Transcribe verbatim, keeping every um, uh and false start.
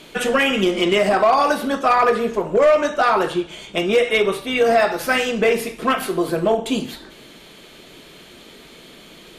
Mediterranean, and they have all this mythology from world mythology, and yet they will still have the same basic principles and motifs.